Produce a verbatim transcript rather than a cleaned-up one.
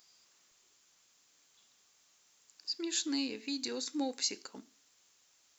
смешные видео с мопсиком